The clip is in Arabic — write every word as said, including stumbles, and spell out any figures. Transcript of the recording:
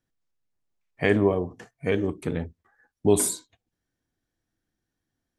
حلو أوي، حلو الكلام. بص،